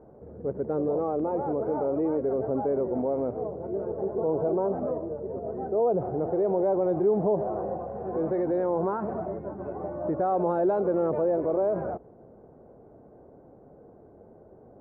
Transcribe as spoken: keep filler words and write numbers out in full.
respetando, ¿no?, al máximo, siempre al límite, con Santero, con Werner, con Germán. Pero bueno, nos queríamos quedar con el triunfo, pensé que teníamos más, si estábamos adelante no nos podían correr.